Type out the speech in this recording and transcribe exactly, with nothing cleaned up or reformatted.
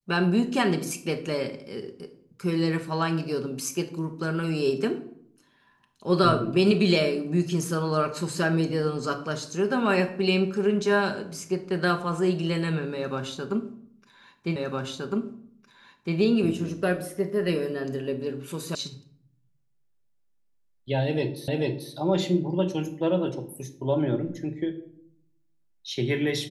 Ben büyükken de bisikletle e, köylere falan gidiyordum. Bisiklet gruplarına üyeydim. O Hı da hı. beni bile büyük insan olarak sosyal medyadan uzaklaştırıyordu ama ayak bileğimi kırınca bisikletle daha fazla ilgilenememeye başladım. Demeye başladım. Dediğin gibi çocuklar bisiklete de yönlendirilebilir bu sosyal için. Ya evet, evet. Ama şimdi burada çocuklara da çok suç bulamıyorum. Çünkü şehirleşme